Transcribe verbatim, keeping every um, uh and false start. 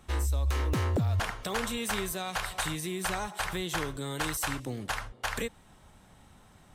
Só colocado. Então deslizar, deslizar, vem jogando esse bunda.